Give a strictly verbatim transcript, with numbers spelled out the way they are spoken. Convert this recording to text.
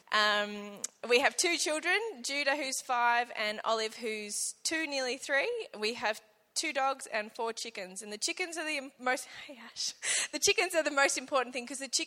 Um, we have two children, Judah, who's five, and Olive, who's two, nearly three. We have two dogs and four chickens. And the chickens are the most, hey Ash, the chickens are the most important thing, because the chickens